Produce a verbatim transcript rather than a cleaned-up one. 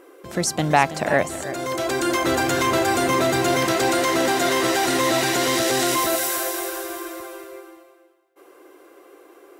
for Spin Back to Earth.